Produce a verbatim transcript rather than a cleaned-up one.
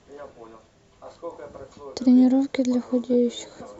тренировки для худеющих